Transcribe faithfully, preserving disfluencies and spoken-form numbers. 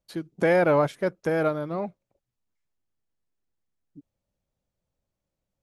Se- Tera, eu acho que é Tera, né, não?